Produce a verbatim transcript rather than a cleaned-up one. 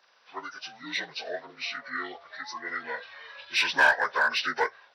Really get to use them. It's all going to be C P U. I keep forgetting that. This is not like Dynasty, but